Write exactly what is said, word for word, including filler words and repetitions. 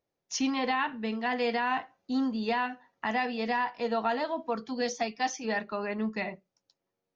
Txinera, bengalera, hindia, arabiera edo galego-portugesa ikasi beharko genuke.